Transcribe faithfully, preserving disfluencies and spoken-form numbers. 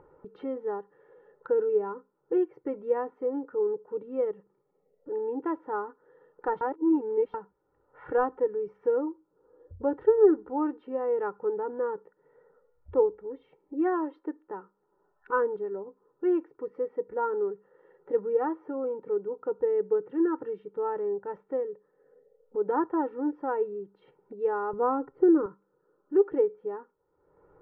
Cezar, căruia îi expediase încă un curier. În mintea sa, ca și nimnuia fratelui său, bătrânul Borgia era condamnat. Totuși, ea aștepta. Angelo îi expusese planul. Trebuia să o introducă pe bătrâna vrăjitoare în castel. Odată ajunsă aici, ea va acționa. Lucreția